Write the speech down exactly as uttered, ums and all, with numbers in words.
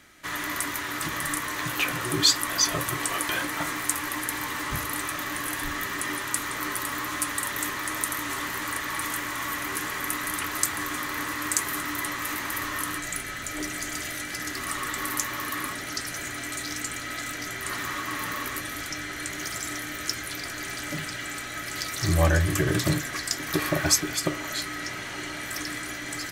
Try to loosen this up a little bit. The water heater isn't the fastest almost.